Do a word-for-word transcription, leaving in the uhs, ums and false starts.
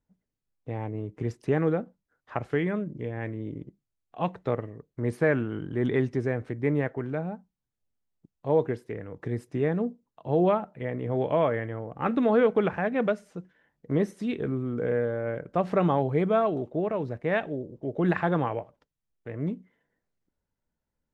يعني كريستيانو ده حرفيا يعني اكتر مثال للالتزام في الدنيا كلها. هو كريستيانو كريستيانو هو يعني هو اه يعني هو عنده موهبة وكل حاجة، بس ميسي ال- آه، طفرة موهبة وكورة وذكاء و- وكل حاجة مع بعض. فاهمني؟